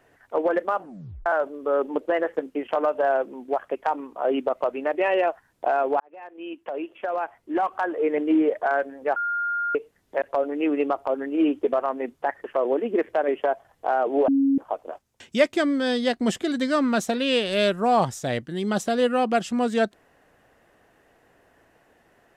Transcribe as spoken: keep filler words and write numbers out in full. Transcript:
ولې ما مطمئن هستم که انشاءالله در وقت کم ای به کابینه بیاید و اگر نی تایید شود لاقل اینمی قانونی و نیمه قانونی که برام تک فشاروالی گرفته میشه و خاطر یکم یک مشکل دیگه هم مسئله راه صاحب. این مسئله راه بر شما زیاد